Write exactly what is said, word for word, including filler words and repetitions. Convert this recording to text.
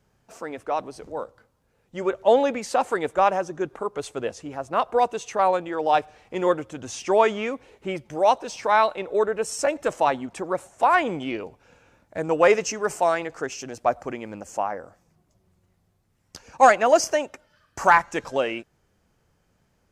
suffering if God was at work. You would only be suffering if God has a good purpose for this. He has not brought this trial into your life in order to destroy you. He's brought this trial in order to sanctify you, to refine you. And the way that you refine a Christian is by putting him in the fire. All right, now let's think practically